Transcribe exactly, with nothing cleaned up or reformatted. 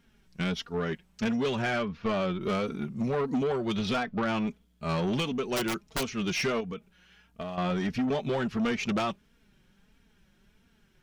That's great. And we'll have uh, uh, more more with Zach Brown uh, a little bit later, closer to the show. But uh, if you want more information about